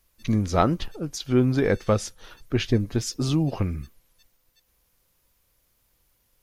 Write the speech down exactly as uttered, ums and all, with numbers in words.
in den Sand, als würden sie etwas Bestimmtes suchen.